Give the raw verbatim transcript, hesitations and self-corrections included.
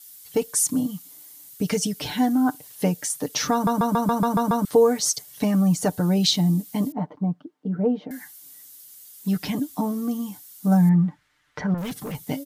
fix me, because you cannot fix the trauma, forced family separation, and ethnic erasure. You can only learn to live with it.